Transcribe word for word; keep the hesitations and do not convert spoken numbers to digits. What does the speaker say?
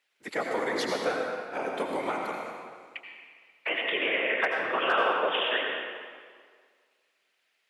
Δικαπορίσματα των κομμάτων. Έτσι κύριε, θα πολλά όπως